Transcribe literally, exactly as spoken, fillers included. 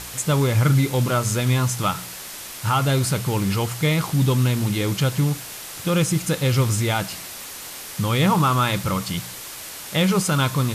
Predstavuje hrdý obraz zemianstva. Hádajú sa kvôli Žofke, chudobnému dievčaťu, ktoré si chce Ežo vziať. No jeho mama je proti. Ežo sa nakoniec